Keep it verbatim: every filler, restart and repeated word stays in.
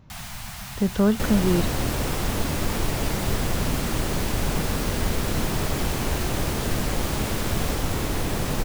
Ты только верь.